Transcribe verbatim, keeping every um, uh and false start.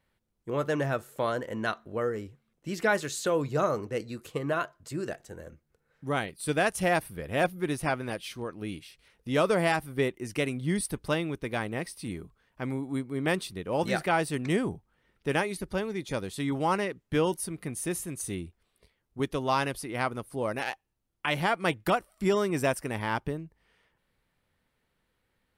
You want them to have fun and not worry. These guys are so young that you cannot do that to them. Right. So that's half of it. Half of it is having that short leash. The other half of it is getting used to playing with the guy next to you. I mean, we, we mentioned it. All these yeah. guys are new. They're not used to playing with each other. So you want to build some consistency with the lineups that you have on the floor. And I, I have my gut feeling is that's going to happen.